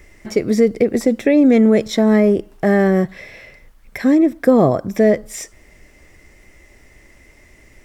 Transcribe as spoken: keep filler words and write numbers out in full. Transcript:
It was a it was a dream in which I uh, kind of got that